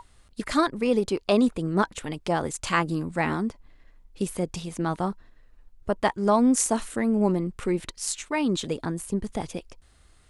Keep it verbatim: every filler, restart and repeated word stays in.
"You can't really do anything much when a girl is tagging around," he said to his mother, but that long-suffering woman proved strangely unsympathetic.